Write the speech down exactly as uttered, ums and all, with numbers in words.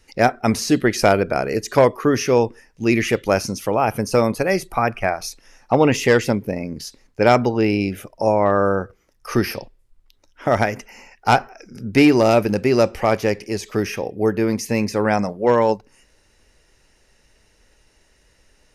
Yeah, I'm super excited about it. It's called Crucial Leadership Lessons for Life. And so on today's podcast, I want to share some things that I believe are crucial. All right. I, Be Love and the Be Love Project is crucial. We're doing things around the world